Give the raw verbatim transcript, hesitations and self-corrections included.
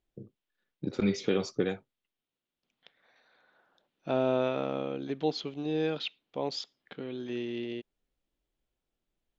de ton expérience scolaire? Euh, les bons souvenirs, je pense que les